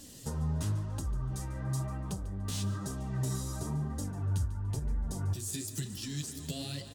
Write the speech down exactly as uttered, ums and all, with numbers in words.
This is produced by